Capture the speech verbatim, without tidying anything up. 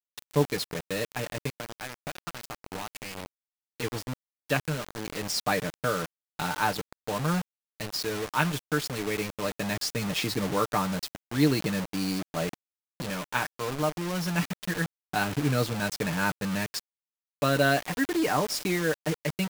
focus with it. I, I think by the time I started watching, it was definitely in spite of her uh, as a performer. And so I'm just personally waiting for like the next thing that she's going to work on that's really going to be like, you know, at her level as an actor. Uh, who knows when that's going to happen next. But uh, everybody else here, I, I think